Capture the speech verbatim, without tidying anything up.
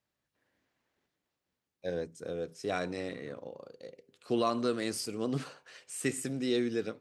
Evet, evet. Yani, eee, o eee, kullandığım enstrümanım sesim diyebilirim.